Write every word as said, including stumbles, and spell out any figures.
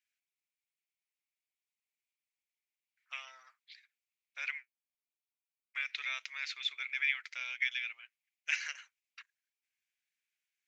हाँ। अरे मैं तो रात में सूसू करने भी नहीं उठता अकेले घर में।